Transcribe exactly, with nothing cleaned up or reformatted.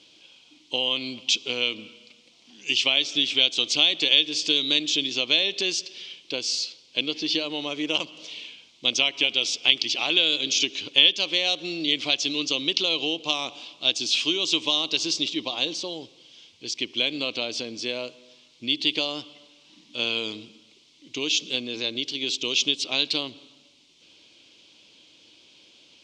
Und äh, ich weiß nicht, wer zurzeit der älteste Mensch in dieser Welt ist. Das ändert sich ja immer mal wieder. Man sagt ja, dass eigentlich alle ein Stück älter werden, jedenfalls in unserem Mitteleuropa, als es früher so war. Das ist nicht überall so. Es gibt Länder, da ist ein sehr niedriger, äh, durch, ein sehr niedriges Durchschnittsalter.